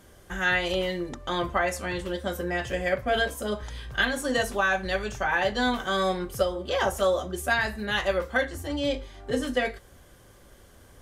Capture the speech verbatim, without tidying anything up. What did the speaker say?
high-end um, price range when it comes to natural hair products. So honestly, that's why I've never tried them. Um, so yeah, so besides not ever purchasing it, this is their